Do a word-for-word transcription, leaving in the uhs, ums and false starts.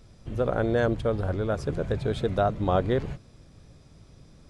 जर अन्याय आमच्यावर झालेला असेल तर त्याच्याविषयी दाद मागेल.